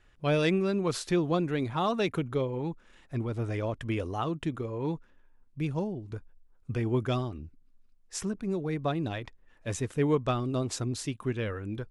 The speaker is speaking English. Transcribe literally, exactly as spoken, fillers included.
While England was still wondering how they could go, and whether they ought to be allowed to go, behold, they were gone, slipping away by night, as if they were bound on some secret errand,